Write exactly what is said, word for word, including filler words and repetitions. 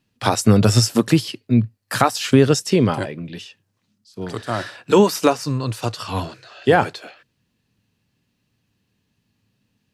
passen. Und das ist wirklich ein krass schweres Thema ja. eigentlich. So. Total. Loslassen und Vertrauen. Ja. Leute.